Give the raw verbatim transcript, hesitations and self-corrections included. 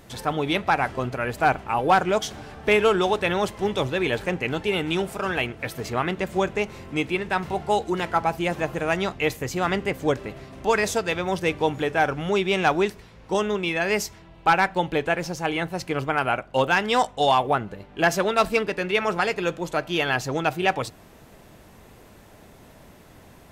Está muy bien para contrarrestar a Warlocks, pero luego tenemos puntos débiles, gente. No tiene ni un frontline excesivamente fuerte, ni tiene tampoco una capacidad de hacer daño excesivamente fuerte. Por eso debemos de completar muy bien la build con unidades para completar esas alianzas que nos van a dar o daño o aguante. La segunda opción que tendríamos, ¿vale? Que lo he puesto aquí en la segunda fila, pues